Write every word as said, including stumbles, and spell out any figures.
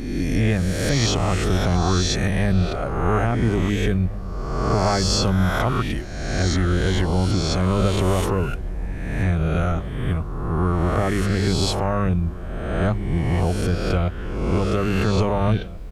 And thank you so much for the kind words, and uh, we're happy that we can provide some comfort to you as you're, as you're going through this. I know that's a rough road, and, uh, you know, we're, we're proud of you for making it this far, and, yeah, we, we hope that, uh, we hope that everything turns out all right.